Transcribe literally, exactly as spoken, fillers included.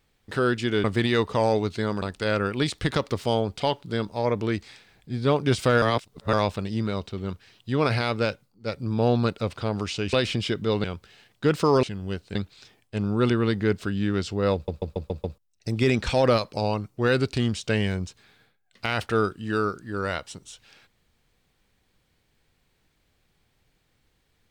encourage you to a video call with them or like that, or at least pick up the phone, talk to them audibly. You don't just fire off, fire off an email to them. You want to have that, that moment of conversation, relationship building. Good for a relation with them and really, really good for you as well. And getting caught up on where the team stands after your, your absence.